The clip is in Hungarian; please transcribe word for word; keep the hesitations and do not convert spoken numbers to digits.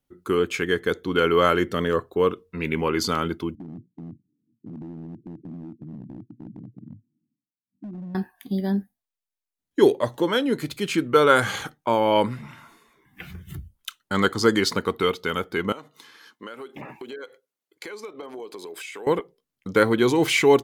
költségeket tud előállítani, akkor minimalizálni tud. Igen. Jó, akkor menjünk egy kicsit bele a, ennek az egésznek a történetébe, mert hogy ugye kezdetben volt az offshore, de hogy az offshore